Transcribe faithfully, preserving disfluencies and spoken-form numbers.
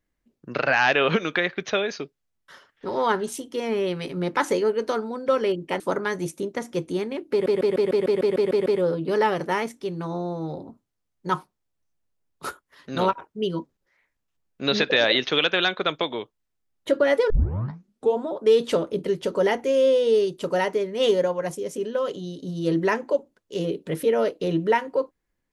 Raro, nunca había escuchado eso. No, a mí sí que me, me pasa. Yo creo que a todo el mundo le encantan formas distintas que tiene, pero, pero, pero, pero, pero, pero, pero, pero- pero yo la verdad es que no, no, no va No, conmigo. no se te da. Y el chocolate blanco tampoco. Chocolate como, de hecho, entre el chocolate, chocolate negro, por así decirlo, y, y el blanco, eh, prefiero el blanco